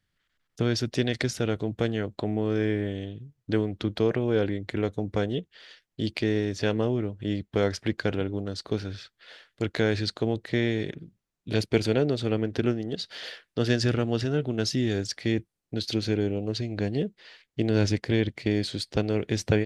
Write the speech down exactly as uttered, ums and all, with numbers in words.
Todo eso tiene que estar acompañado como de, de un tutor o de alguien que lo acompañe y que sea maduro y pueda explicarle algunas cosas. Porque a veces como que las personas, no solamente los niños, nos encerramos en algunas ideas que nuestro cerebro nos engaña y nos hace creer que eso está, nor- está